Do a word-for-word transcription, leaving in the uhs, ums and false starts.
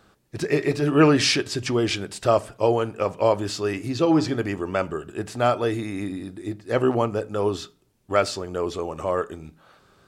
It's it's a really shit situation. It's tough. Owen, obviously, he's always going to be remembered. It's not like he. It, everyone that knows wrestling knows Owen Hart, and